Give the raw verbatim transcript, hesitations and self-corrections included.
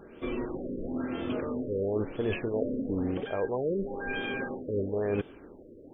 And finishing up the outline, and then